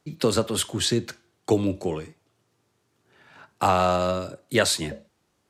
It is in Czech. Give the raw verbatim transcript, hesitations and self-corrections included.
to za to zkusit komukoli. A jasně,